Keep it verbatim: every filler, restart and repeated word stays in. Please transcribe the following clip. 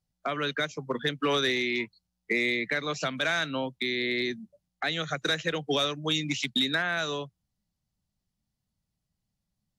Hablo del caso, por ejemplo, de eh, Carlos Zambrano, que años atrás era un jugador muy indisciplinado.